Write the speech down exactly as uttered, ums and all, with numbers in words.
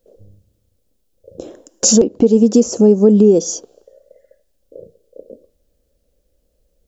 джой переведи своего лезь